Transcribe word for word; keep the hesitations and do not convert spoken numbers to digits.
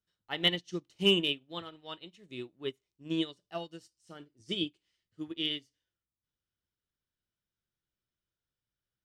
I managed to obtain a one-on-one interview with Neil's eldest son, Zeke, who is